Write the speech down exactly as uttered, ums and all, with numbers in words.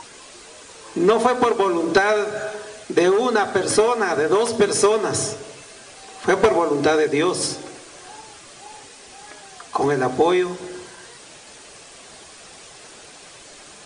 No fue por voluntad de una persona, de dos personas, fue por voluntad de Dios, con el apoyo